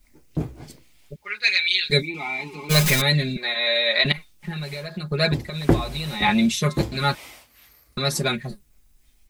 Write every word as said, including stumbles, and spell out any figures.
كل ده جميل جميل، وعايز اقول لك كمان ان ان احنا مجالاتنا كلها بتكمل بعضينا، يعني مش شرط ان انا مثلا